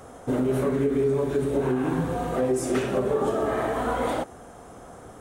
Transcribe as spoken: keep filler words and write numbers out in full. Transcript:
Na minha família mesmo não teve como ir a esse pacote.